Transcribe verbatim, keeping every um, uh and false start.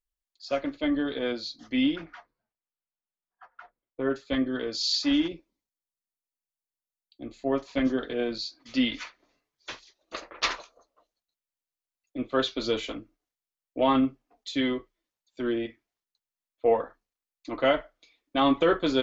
Second finger is B. Third finger is C. And fourth finger is D. In first position. One, two, three, four. Okay? Now in third position,